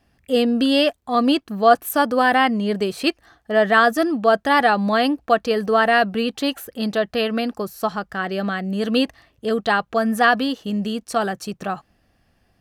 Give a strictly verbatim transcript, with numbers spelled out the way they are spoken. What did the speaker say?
MBA Amit वत्सद्वारा निर्देशित र राजन बत्रा र मयङ्क पटेलद्वारा ब्रिट्रिक्स एन्टरटेनमेन्टको सहकार्यमा निर्मित एउटा पन्जाबी हिन्दी चलचित्र।